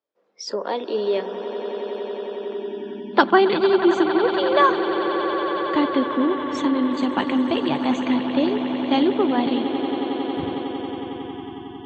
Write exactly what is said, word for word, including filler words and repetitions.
Soal Ilya. Tak payah nak jadi disembunyilah, kataku sambil mencapakkan beg di atas katil lalu berbaring.